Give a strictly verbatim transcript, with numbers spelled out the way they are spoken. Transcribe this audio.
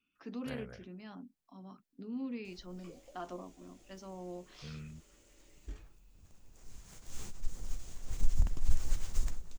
그 노래를 네네. 들으면 어 막 눈물이 저는 나더라고요. 그래서 음.